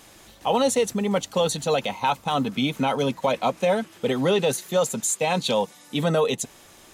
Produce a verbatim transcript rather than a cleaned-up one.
I want to say it's pretty much closer to like a half pound of beef, not really quite up there, but it really does feel substantial, even though it's